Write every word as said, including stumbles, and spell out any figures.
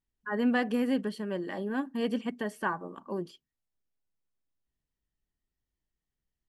بعدين بقى تجهزي البشاميل. ايوه، هي دي الحته الصعبه بقى، قولي.